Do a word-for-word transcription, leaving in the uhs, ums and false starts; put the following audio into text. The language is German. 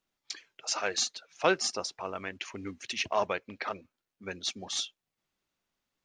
Das heißt, falls das Parlament vernünftig arbeiten kann, wenn es muss.